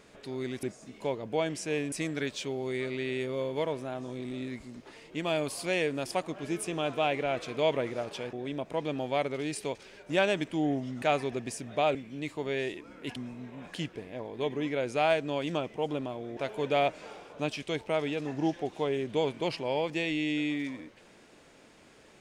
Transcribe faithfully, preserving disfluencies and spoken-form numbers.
ili koga, bojim se Cindriću ili Voroznanu, ili imaju sve, na svakoj poziciji ima dva igrača, dobra igrača. Ima problem u Vardaru isto. Ja ne bi tu kazao da bi se bavili njihove ekipe. Evo, dobro igraju zajedno, imaju problema, u, tako da znači to ih pravi jednu grupu koja je do, došla ovdje i